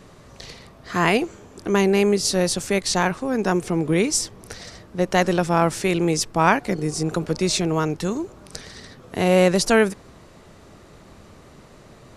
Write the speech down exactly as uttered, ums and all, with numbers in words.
Hi, my name is uh, Sofia Exarchou and I'm from Greece. The title of our film is Park and it's in competition one two. Uh, the story of the